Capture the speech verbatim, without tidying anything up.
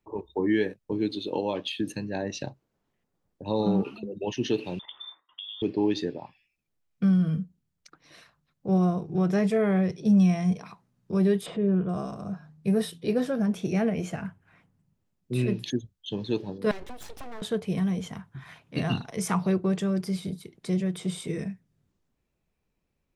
很活跃，或者只是偶尔去参加一下，然后可能魔术社团会多一些吧。嗯，我我在这儿一年，我就去了一个一个社团体验了一下。嗯，是什么社团呢？对，就是建造社体验了一下，也想回国之后继续接接着去学。